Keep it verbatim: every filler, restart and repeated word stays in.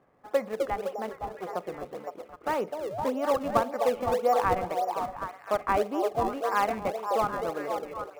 rapid replenishment in case of emergency, right? So here only one preparation is there, iron dextron. For I V, only iron dextron is available.